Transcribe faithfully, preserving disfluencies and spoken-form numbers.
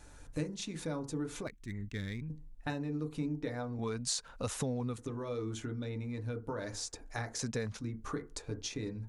Then she fell to reflecting again, and in looking downwards, a thorn of the rose remaining in her breast accidentally pricked her chin.